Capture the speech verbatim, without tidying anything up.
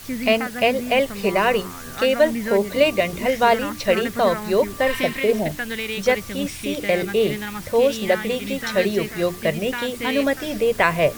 N L L खिलाड़ी केवल खोखले डंठल वाली छड़ी का उपयोग कर सकते हैं, जबकि सी एल ए ठोस लकड़ी की छड़ी उपयोग करने की अनुमति देता है।